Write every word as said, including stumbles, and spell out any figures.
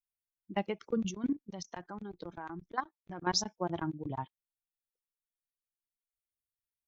D'aquest conjunt destaca una torre ampla de base quadrangular.